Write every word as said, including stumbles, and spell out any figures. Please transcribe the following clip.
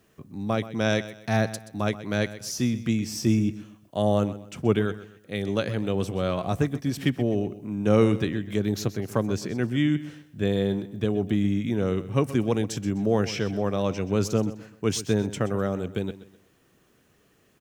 Mike Mack at Mike Mack C B C on Twitter, and let him know as well. I think if these people know that you're getting something from this interview, then they will be, you know, hopefully wanting to do more and share more knowledge and wisdom, which then turn around and benefit